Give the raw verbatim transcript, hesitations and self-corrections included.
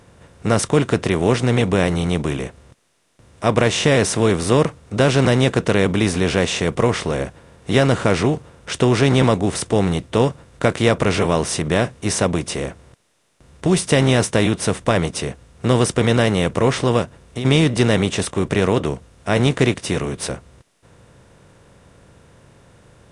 насколько тревожными бы они ни были. Обращая свой взор даже на некоторое близлежащее прошлое, я нахожу, что уже не могу вспомнить то, как я проживал себя и события. Пусть они остаются в памяти, но воспоминания прошлого имеют динамическую природу, они корректируются.